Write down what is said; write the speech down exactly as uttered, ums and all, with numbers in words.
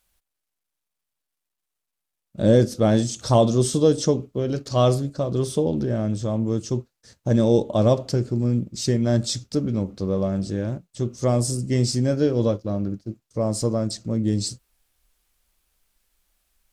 Evet, bence kadrosu da çok böyle tarz bir kadrosu oldu yani şu an böyle çok hani o Arap takımın şeyinden çıktı bir noktada bence ya. Çok Fransız gençliğine de odaklandı bir tık. Fransa'dan çıkma gençlik.